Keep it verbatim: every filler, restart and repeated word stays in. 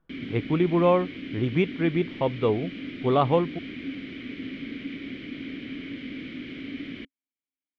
ভেকুলীবোৰৰ ribbit ribbit শব্দও কোলাহল